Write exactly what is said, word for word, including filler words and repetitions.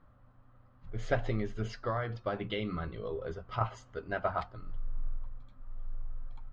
The setting is described by the game manual as a past that never happened.